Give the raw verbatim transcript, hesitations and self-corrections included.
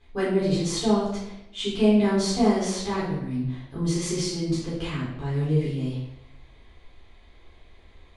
When ready to start, she came downstairs staggering and was assisted into the cab by Olivier.